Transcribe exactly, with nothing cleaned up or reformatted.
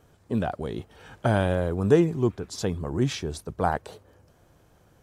in that way. Uh, when they looked at Saint Mauritius, the black